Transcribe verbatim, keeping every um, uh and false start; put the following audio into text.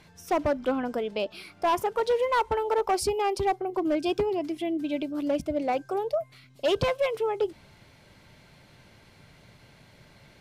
शपथ ग्रहण करेंगे। तो आशा कर फ्रेंड आपंकर क्वेश्चन आंसर आपको मिल जाइए। जदि फ्रेंड वीडियो भल लगे तेज लाइक करूँ। यही टाइप इनफॉर्मेटिव